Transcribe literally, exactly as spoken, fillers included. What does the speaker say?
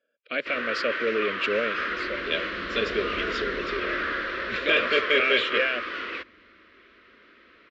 I found myself really enjoying it. So. Yeah, it's nice to be able to be the servant too. Oh, gosh, yeah.